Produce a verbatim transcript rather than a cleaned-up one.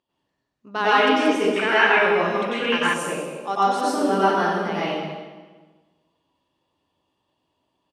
বাৰীতে জিকা আৰু বনৌষধি আছে, অথচ ৰোৱা মানুহ নাই।